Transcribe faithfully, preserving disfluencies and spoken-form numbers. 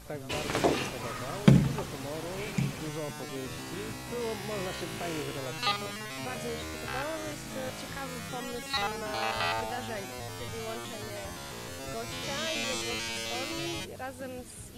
tak bardzo mi się podobał. Dużo humoru, dużo opowieści. Było, można się fajnie zrelaksować. Bardzo mi się podobało. Jest ciekawy pomysł na wydarzenie, czyli łączenie gościa i jego historii razem z